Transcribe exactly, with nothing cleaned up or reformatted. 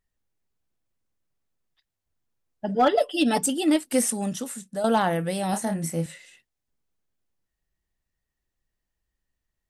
طب بقول لك ايه، ما تيجي نفكس ونشوف دولة عربية مثلا نسافر.